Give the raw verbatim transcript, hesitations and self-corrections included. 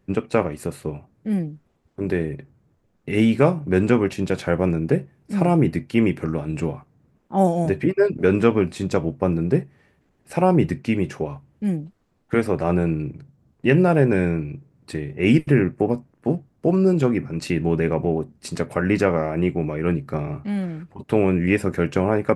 면접자가 있었어. 응, 근데 A가 면접을 진짜 잘 봤는데 응, 사람이 느낌이 별로 안 좋아. 어, 근데 어, B는 면접을 진짜 못 봤는데 사람이 느낌이 좋아. 응, 그래서 나는 옛날에는 이제 A를 뽑아, 뽑, 뽑는 적이 많지. 뭐 내가 뭐 진짜 관리자가 아니고 막 이러니까 응, 보통은 위에서 결정을 하니까